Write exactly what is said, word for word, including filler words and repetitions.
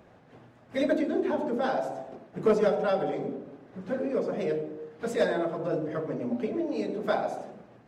قال لي but you don't have to fast because you are traveling. قلت له ايوه صحيح، بس يعني انا فضلت بحكم اني مقيم اني to fast.